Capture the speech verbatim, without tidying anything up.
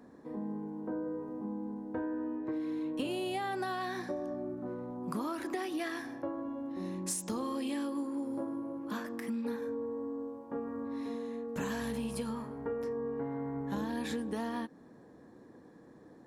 И она, гордая, стоя у окна, проведет, ожидая.